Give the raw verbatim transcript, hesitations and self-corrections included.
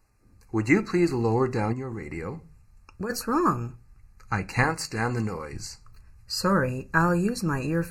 Would you please lower down your radio? What's wrong? I can't stand the noise. Sorry, I'll use my earphones.